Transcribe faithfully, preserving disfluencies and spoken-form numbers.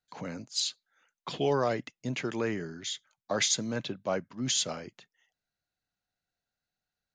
consequence, chlorite interlayers are cemented by brucite